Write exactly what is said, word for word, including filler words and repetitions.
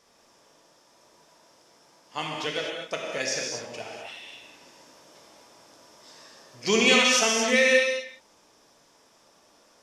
हम जगत तक कैसे पहुंचाए, दुनिया समझे